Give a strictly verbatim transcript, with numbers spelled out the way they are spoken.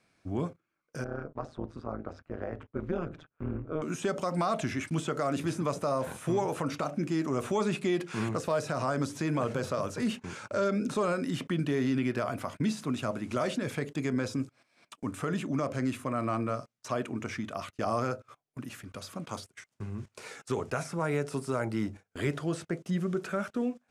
Uhr, äh, was sozusagen das Gerät bewirkt. Mhm. Äh, ist sehr pragmatisch. Ich muss ja gar nicht wissen, was da vor, vonstatten geht oder vor sich geht. Mhm. Das weiß Herr Heimes zehnmal besser als ich. Ähm, sondern ich bin derjenige, der einfach misst und ich habe die gleichen Effekte gemessen und völlig unabhängig voneinander. Zeitunterschied acht Jahre. Und ich finde das fantastisch. Mhm. So, das war jetzt sozusagen die retrospektive Betrachtung.